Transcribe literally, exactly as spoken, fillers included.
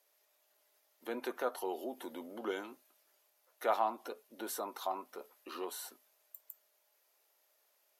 vingt-quatre route de Boulins, quarante, deux cent trente, Josse